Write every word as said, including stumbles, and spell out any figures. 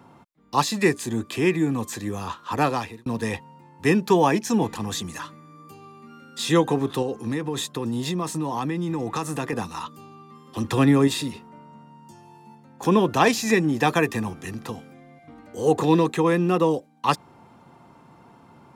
足で釣る渓流の釣りは腹が減るので、弁当はいつも楽しみだ。塩昆布と梅干しとニジマスの飴煮のおかずだけだが、本当においしい。この大自然に抱かれての弁当、王侯の共演など